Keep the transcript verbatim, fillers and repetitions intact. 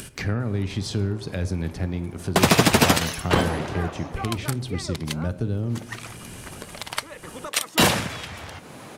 Currently, she serves as an attending physician providing primary care to patients receiving methadone